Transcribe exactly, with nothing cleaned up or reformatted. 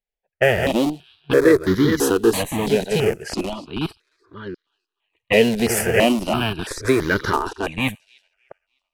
Även när det visades några tv-program Elvis föräldrar ville ta